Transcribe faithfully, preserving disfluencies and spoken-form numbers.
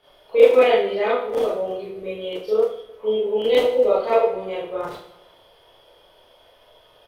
kwiye guharanira kubungabunga ibimenyetso, kunga ubumwe no kubaka ubunyarwanda.